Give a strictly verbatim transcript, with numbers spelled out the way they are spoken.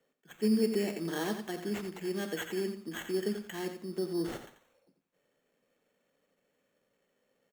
Ich bin mir der im Rat bei diesem Thema bestehenden Schwierigkeiten bewusst.